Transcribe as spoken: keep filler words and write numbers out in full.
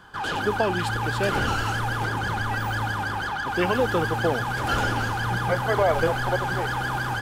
do Paulista, percebe? Eu tenho roletando, Capão. Mas foi embora, tá?